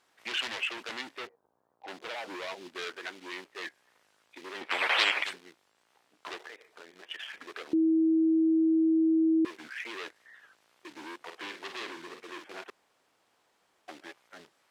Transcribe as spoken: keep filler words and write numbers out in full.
Io sono assolutamente contrario a un dell'ambiente che deve informazione protetta, inaccessibile per riuscire e deve poter godere delle telefonate